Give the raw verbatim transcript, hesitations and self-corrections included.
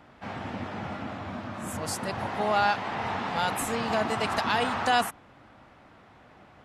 そしてここは松井が出てきた、空いた